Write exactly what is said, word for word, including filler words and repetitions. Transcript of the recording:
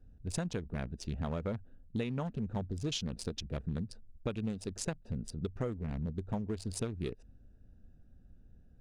The centre of gravity, however, lay not in composition of such a government, but in its acceptance of the programme of the Congress of Soviets.